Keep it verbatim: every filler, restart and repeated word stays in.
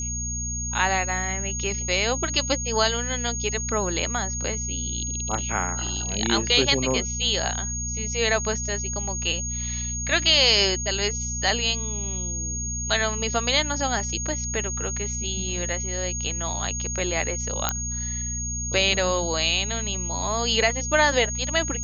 A la gran, qué feo, porque pues igual uno no quiere problemas, pues, y, Ajá, y y aunque hay después gente que uno, sí va, sí se hubiera puesto así como que, creo que tal vez alguien, bueno, mi familia no son así, pues, pero creo que sí hubiera sido de que no, hay que pelear eso, va. Pero ujú. bueno, ni modo, y gracias por advertirme, porque